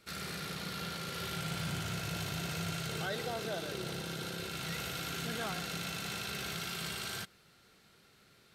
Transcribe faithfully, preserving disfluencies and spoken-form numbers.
Oil कहाँ से आ रहा है? इसमें क्या है?